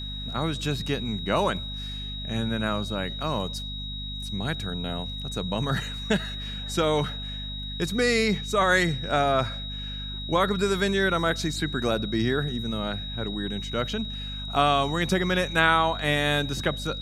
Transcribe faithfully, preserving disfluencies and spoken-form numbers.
I was just getting going. And then I was like, oh, it's it's my turn now. That's a bummer. So it's me. Sorry. Uh, welcome to the Vineyard. I'm actually super glad to be here, even though I had a weird introduction. Uh, we're going to take a minute now and discuss